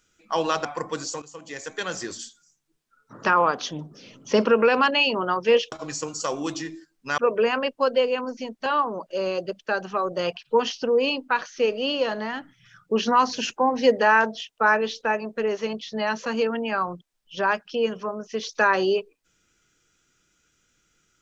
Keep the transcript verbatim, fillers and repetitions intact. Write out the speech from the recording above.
ao lado da proposição dessa audiência. Apenas isso. Tá ótimo. Sem problema nenhum, não vejo... A Comissão de Saúde... Na... Problema, e poderemos, então, é, deputado Waldeck, construir em parceria, né, os nossos convidados para estarem presentes nessa reunião, já que vamos estar aí